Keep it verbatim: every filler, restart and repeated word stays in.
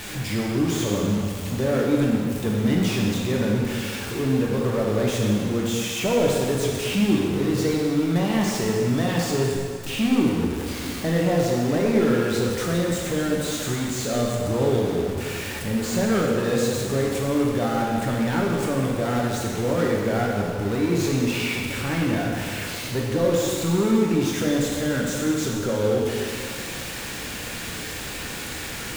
Jerusalem. There are even dimensions given in the book of Revelation which show us that it's a cube. It is a massive, massive cube. And it has layers of transparent streets of gold. In the center of this is the great throne of God, and coming out of the throne of God is the glory of God, the blazing Shekinah that goes through these transparent streets of gold.